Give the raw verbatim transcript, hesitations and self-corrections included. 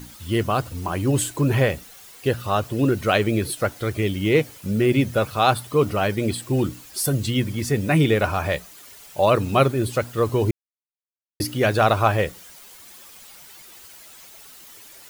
ये बात मायूस कुन है कि खातून ड्राइविंग इंस्ट्रक्टर के लिए मेरी दरखास्त को ड्राइविंग स्कूल संजीदगी से नहीं ले रहा है और मर्द इंस्ट्रक्टरों को ही किया जा रहा है।